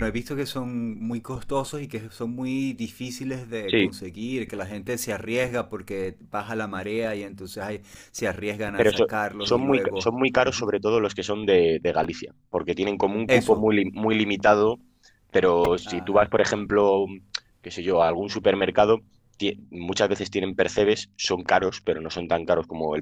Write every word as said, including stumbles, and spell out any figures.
he visto que son muy costosos y que son muy difíciles de Sí, conseguir, que la gente se arriesga porque baja la marea y entonces hay, se arriesgan a pero so- sacarlos y son muy, ca- luego... son muy caros, Ujú. sobre todo los que son de, de Galicia, porque tienen como un cupo Eso. muy, li- muy limitado, pero si tú vas, por Ah, ejemplo, qué sé yo, a algún supermercado, ti- muchas veces tienen percebes, son caros, pero no son tan caros como el